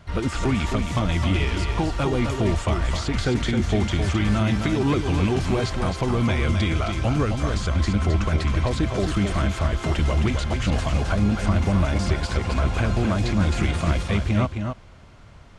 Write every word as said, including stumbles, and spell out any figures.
Both free for five years. Call oh eight four five, six oh two, four two three nine for your local Northwest Alfa Romeo dealer. On road price seventeen four twenty, deposit four three five five, forty-one weeks, optional final payment five one nine six, total amount payable nineteen oh three five, A P R.